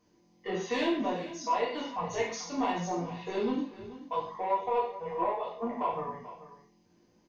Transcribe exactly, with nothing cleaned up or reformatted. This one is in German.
Der Film war die zweite von sechs gemeinsamen Filmen von Crawford mit Robert Montgomery.